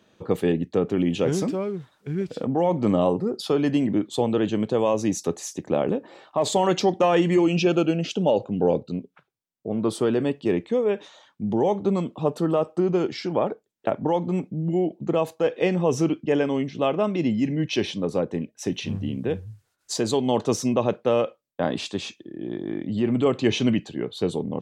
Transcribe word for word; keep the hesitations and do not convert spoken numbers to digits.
kafeye gitti, hatırlayacaksın. Evet abi. Evet. Brogdon'u aldı. Söylediğin gibi son derece mütevazi istatistiklerle. Ha sonra çok daha iyi bir oyuncuya da dönüştü Malcolm Brogdon. Onu da söylemek gerekiyor ve Brogdon'un hatırlattığı da şu var. Yani Brogdon bu draftta en hazır gelen oyunculardan biri. yirmi üç yaşında zaten seçildiğinde. Sezonun ortasında hatta yani işte yirmi dört yaşını bitiriyor sezonun